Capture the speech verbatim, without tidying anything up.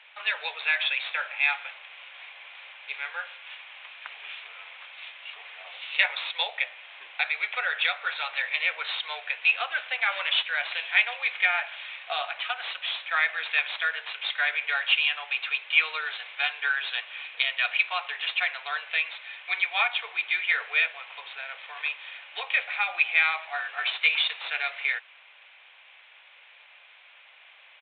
On there, what was actually starting to happen? You remember? Yeah, it was smoking. I mean, we put our jumpers on there, and it was smoking. The other thing I want to stress, and I know we've got uh, a ton of subscribers that have started subscribing to our channel between dealers and vendors and, and uh, people out there just trying to learn things. When you watch what we do here at W I T, want to close that up for me? Look at how we have our, our station set up here.